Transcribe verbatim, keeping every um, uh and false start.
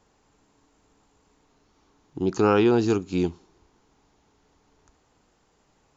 микрорайон озерки